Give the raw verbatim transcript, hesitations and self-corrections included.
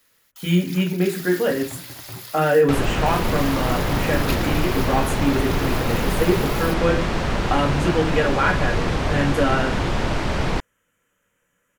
He he makes a great play. It's uh, it was a shot from uh, from Shepard D. Bobrovsky was able to make the initial save, but Kerfoot um, was able to get a whack at it. And uh,